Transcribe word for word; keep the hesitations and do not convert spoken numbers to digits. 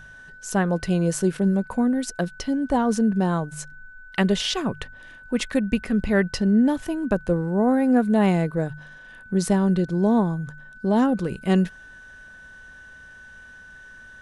simultaneously from the corners of ten thousand mouths, and a shout, which could be compared to nothing but the roaring of Niagara, resounded long, loudly, and